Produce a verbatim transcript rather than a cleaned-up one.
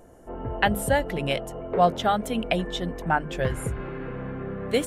and circling it while chanting ancient mantras. This